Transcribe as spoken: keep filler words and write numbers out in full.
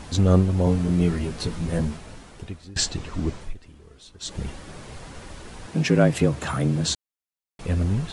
is none among the myriads of men that existed who would pity or assist me. And should I feel kindness? Enemies?